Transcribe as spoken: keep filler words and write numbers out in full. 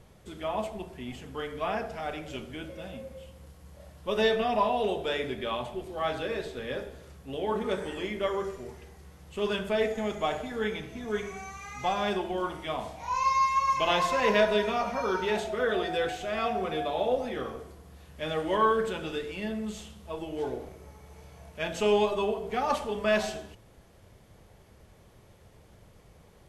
the gospel of peace and bring glad tidings of good things. But they have not all obeyed the gospel, for Isaiah saith, Lord, who hath believed our report? So then faith cometh by hearing, and hearing by the word of God. But I say, have they not heard? Yes, verily, their sound went into all the earth, and their words unto the ends of the world. And so the gospel message